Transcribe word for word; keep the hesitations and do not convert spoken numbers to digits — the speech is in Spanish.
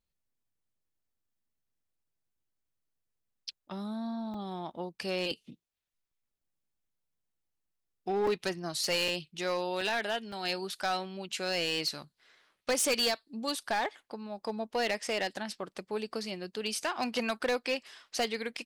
Ah, ok. Uy, pues no sé, yo la verdad no he buscado mucho de eso. Pues sería buscar cómo, cómo poder acceder al transporte público siendo turista, aunque no creo que, o sea, yo creo que